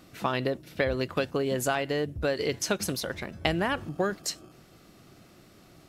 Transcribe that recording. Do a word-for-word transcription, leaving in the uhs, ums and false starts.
find it fairly quickly as I did, but it took some searching. And that worked